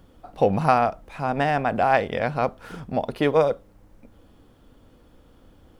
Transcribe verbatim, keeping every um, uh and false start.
ผมพาพาแม่มาได้อย่างเงี้ยครับหมอคิดว่า